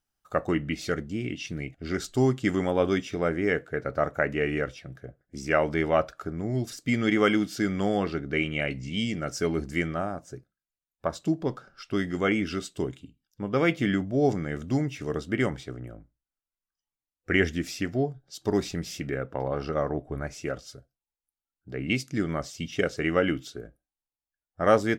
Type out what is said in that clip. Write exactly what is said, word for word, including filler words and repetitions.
Какой бессердечный, жестокий вы молодой человек, этот Аркадий Аверченко. Взял да и воткнул в спину революции ножик, да и не один, а целых двенадцать. Поступок, что и говори, жестокий. Но давайте любовно и вдумчиво разберемся в нем. Прежде всего, спросим себя, положа руку на сердце. Да есть ли у нас сейчас революция? Разве